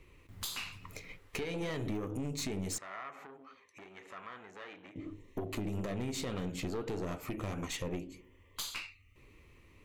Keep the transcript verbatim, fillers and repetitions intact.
Kenya ndiyo nchi yenye sarafu yenye thamani zaidi ukilinganisha na nchi zote za Afrika ya Mashariki.